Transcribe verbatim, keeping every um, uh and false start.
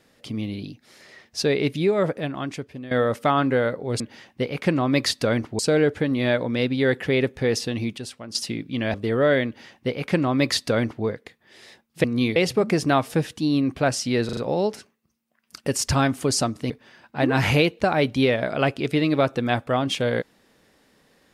community. So if you are an entrepreneur or founder, or the economics don't work, solopreneur, or maybe you're a creative person who just wants to, you know, have their own, the economics don't work. For new, Facebook is now fifteen plus years old. It's time for something. And I hate the idea, like if you think about the Matt Brown show,